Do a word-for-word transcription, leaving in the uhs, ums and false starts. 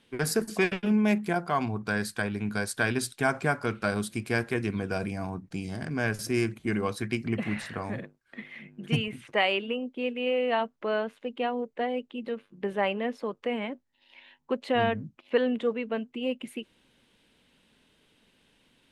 वैसे फिल्म में क्या काम होता है स्टाइलिंग का? स्टाइलिस्ट क्या क्या करता है? उसकी क्या क्या जिम्मेदारियां होती हैं? मैं ऐसे क्यूरियोसिटी के लिए पूछ रहा हूँ। जी, स्टाइलिंग के लिए आप अ, उसमें क्या होता है कि जो डिजाइनर्स होते हैं, कुछ अ, हम्म। फिल्म जो भी बनती है किसी